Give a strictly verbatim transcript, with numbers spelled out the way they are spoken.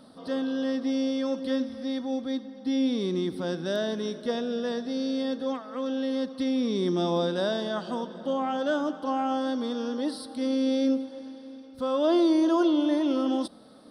الذي يكذب بالدين فذلك الذي يدع اليتيم ولا يحض على طعام المسكين فويل للمصلين